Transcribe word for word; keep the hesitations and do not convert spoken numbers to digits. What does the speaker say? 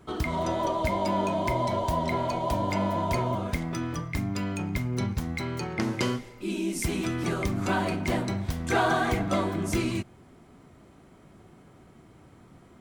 Ezekiel cried them dry bones.